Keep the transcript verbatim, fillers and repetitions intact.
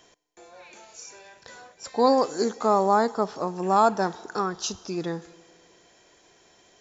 сколько лайков влада а четыре